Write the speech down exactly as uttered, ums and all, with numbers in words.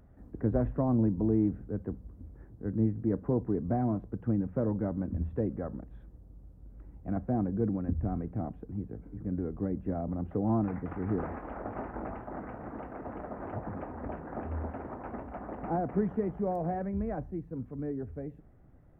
because I strongly believe that the, there needs to be appropriate balance between the federal government and state governments. And I found a good one in Tommy Thompson. He's, a, he's going to do a great job, and I'm so honored that you're here. I appreciate you all having me. I see some familiar faces.